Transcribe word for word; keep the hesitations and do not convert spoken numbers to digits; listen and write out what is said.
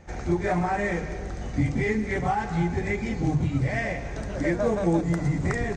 क्योंकि हमारे ब्रिटेन के बाद जीतने की बूटी है, ये तो मोदी जी थे।